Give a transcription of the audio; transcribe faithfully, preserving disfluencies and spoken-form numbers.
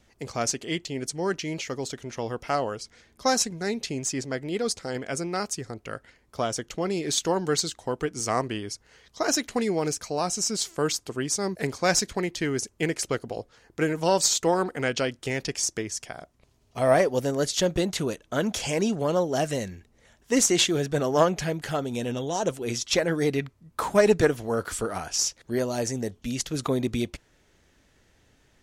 In Classic eighteen, it's more Jean struggles to control her powers. Classic nineteen sees Magneto's time as a Nazi hunter. Classic twenty is Storm versus corporate zombies. Classic twenty-one is Colossus's first threesome, and Classic twenty-two is inexplicable, but it involves Storm and a gigantic space cat. All right, well then let's jump into it. Uncanny one eleven. This issue has been a long time coming and in a lot of ways generated quite a bit of work for us. Realizing that Beast was going to be a